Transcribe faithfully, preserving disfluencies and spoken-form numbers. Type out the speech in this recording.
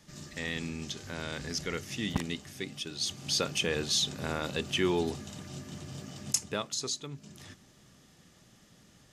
and uh, has got a few unique features, such as uh, a dual belt system.